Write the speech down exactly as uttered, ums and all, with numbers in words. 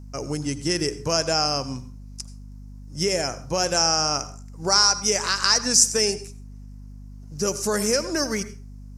uh, when you get it. But um, yeah, but uh, Rob, yeah, I, I just think the for him to re-